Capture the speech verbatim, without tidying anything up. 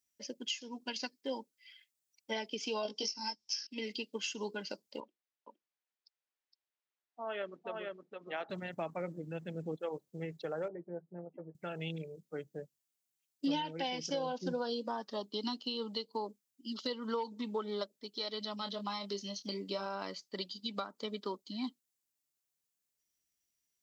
से कुछ शुरू कर सकते हो या किसी और के साथ मिलके कुछ शुरू कर सकते हो। हाँ यार मतलब हाँ यार मतलब या तो मेरे पापा का बिजनेस है, मैं सोचा उसमें चला जाऊँ, लेकिन उसमें मतलब इतना नहीं है पैसे यार पैसे। और फिर वही बात रहती है ना कि देखो फिर लोग भी बोलने लगते कि अरे जमा जमा है, बिजनेस मिल गया, इस तरीके की बातें भी तो होती हैं।